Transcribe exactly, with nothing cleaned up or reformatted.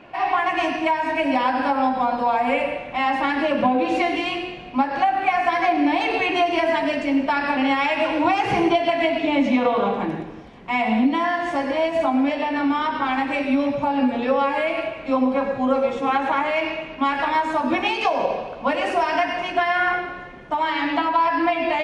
पाण खे इतिहास खे यादि करणो पवंदो आहे ऐं असांखे भविष्य जी मतलब कि असांजे नई पीढ़ी जी असांखे चिंता करणी आहे कि उहे सिंधियत खे कीअं जीरो रखनि ऐं हिन सॼे सम्मेलन मां पाण खे इहो फल मिलियो आहे इहो मूंखे पूरो विश्वास आहे। मां तव्हां सभिनी जो वरी स्वागत थी कयां। तव्हां अहमदाबाद में